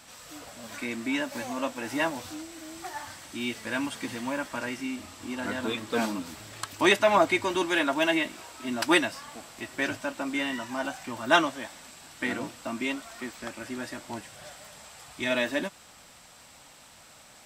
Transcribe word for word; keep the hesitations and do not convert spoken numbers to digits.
que en vida pues no lo apreciamos y esperamos que se muera para ahí sí ir allá a lamentarnos. Hoy estamos aquí con Dulber en las buenas y en las buenas, espero estar también en las malas, que ojalá no sea, pero también que se reciba ese apoyo y agradecerle.